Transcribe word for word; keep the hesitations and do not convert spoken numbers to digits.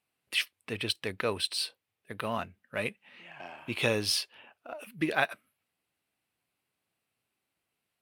they're just they're ghosts. They're gone, right? Yeah. Because uh, be, I,